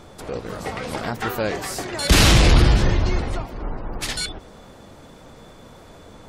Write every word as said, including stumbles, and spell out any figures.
Builder. After Effects.